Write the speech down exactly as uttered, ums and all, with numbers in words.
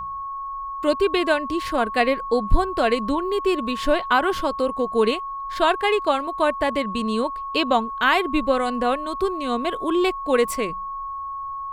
প্রতিবেদনটি সরকারের অভ্যন্তরে দুর্নীতির বিষয়ে আরও সতর্ক করে সরকারি কর্মকর্তাদের বিনিয়োগ এবং আয়ের বিবরণ দেওয়ার নতুন নিয়মের উল্লেখ করেছে।